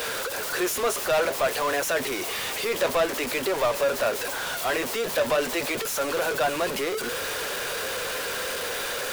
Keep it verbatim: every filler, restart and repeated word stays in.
Christmas card पाठवण्यासाठी ही टपाल तिकिटे वापरतात आणि ती टपाल तिकीट संग्राहकांमध्ये